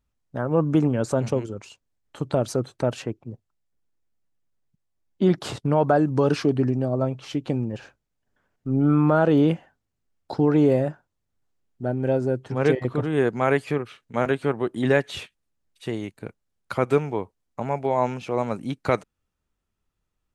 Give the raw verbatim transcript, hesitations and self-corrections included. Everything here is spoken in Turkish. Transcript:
Yani bunu bilmiyorsan Hı çok hı. zor. Tutarsa tutar şekli. İlk Nobel Barış Ödülünü alan kişi kimdir? Marie Curie. Ben biraz da Marie Türkçe'ye yakın. Curie, Marie Curie, Marie Curie bu ilaç şeyi. ka- Kadın bu. Ama bu almış olamaz. İlk kadın.